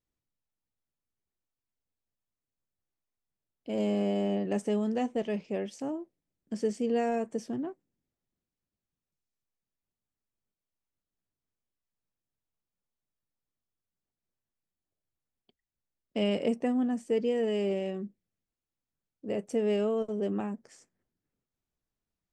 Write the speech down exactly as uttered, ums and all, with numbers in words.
Eh, la segunda es de Rehearsal. No sé si la te suena. Eh, esta es una serie de, de H B O de Max.